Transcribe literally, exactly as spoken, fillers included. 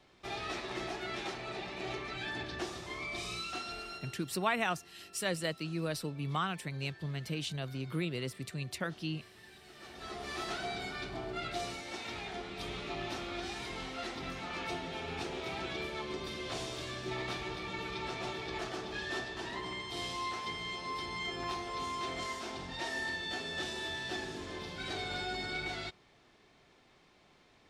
Troops. The White House says that the U S will be monitoring the implementation of the agreement. It's between Turkey